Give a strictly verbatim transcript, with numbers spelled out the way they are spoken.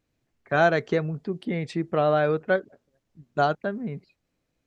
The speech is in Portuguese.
Cara, aqui é muito quente, ir pra lá é outra. Exatamente.